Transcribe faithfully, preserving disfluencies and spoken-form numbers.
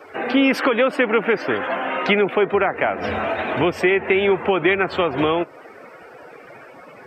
que escolheu ser professor, que não foi por acaso. Você tem o poder nas suas mãos.